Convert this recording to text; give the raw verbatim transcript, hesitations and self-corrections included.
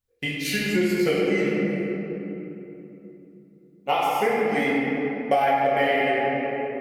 He chooses to lead, not simply by command,